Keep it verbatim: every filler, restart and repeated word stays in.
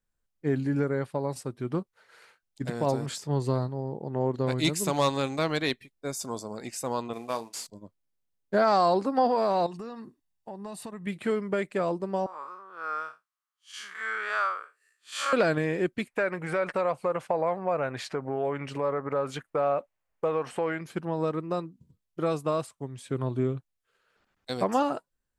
elli liraya falan satıyordu. Gidip Evet, evet. almıştım o zaman. O, onu orada Ha, ilk oynadım. zamanlarından beri Epic'tesin o zaman. İlk zamanlarında almışsın onu. Ya aldım ama aldım. Ondan sonra bir iki oyun belki aldım ama ya şöyle hani Epic'te hani güzel tarafları falan var. Hani işte bu oyunculara birazcık daha, daha doğrusu oyun firmalarından biraz daha az komisyon alıyor. Evet. Ama